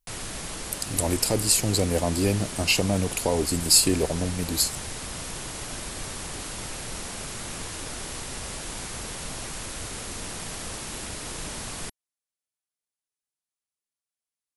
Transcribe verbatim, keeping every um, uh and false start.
Dans les traditions amérindiennes, un chaman octroie aux initiés leur nom médecin.